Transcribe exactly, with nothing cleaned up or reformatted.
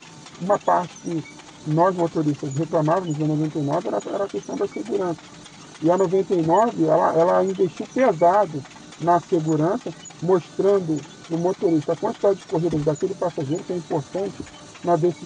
Uma parte que nós motoristas reclamávamos em noventa e nove era, era a questão da segurança. E a noventa e nove, ela, ela investiu pesado na segurança, mostrando o motorista a quantidade de corridas daquele passageiro, que é importante na decisão